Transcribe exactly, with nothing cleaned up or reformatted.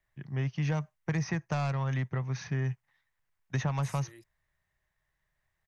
Meio que já presetaram ali pra você deixar mais fácil. Sei.